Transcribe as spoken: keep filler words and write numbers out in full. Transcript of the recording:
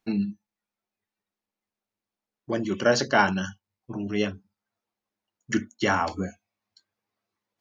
อืมวันหยุดราชการนะโรงเรียนหยุดยาวด้วย